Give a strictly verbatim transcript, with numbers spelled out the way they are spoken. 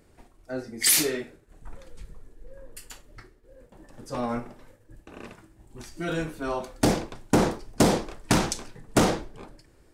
as you can see, it's on with good infill.